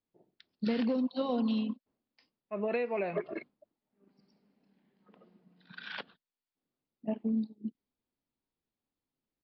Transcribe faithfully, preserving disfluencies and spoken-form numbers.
Bergonzoni. Favorevole. Bergonzoni.